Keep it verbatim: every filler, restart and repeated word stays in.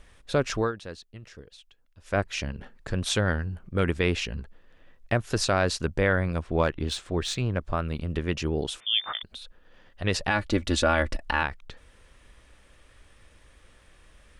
Such words as interest, affection, concern, motivation emphasize the bearing of what is foreseen upon the individual's feelings and his active desire to act.